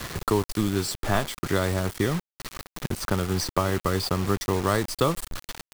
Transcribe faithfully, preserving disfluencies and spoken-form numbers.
go through this patch which I have here. It's kind of inspired by some virtual ride stuff.